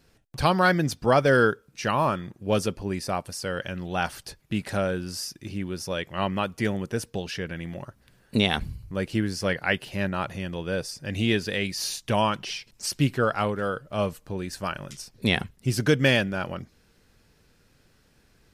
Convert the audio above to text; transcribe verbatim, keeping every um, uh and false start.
Tom Ryman's brother, John, was a police officer and left because he was like, well, I'm not dealing with this bullshit anymore. Yeah. Like, he was like, I cannot handle this. And he is a staunch speaker-outer of police violence. Yeah. He's a good man, that one.